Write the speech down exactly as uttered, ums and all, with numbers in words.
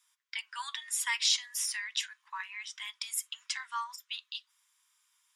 The golden section search requires that these intervals be equal.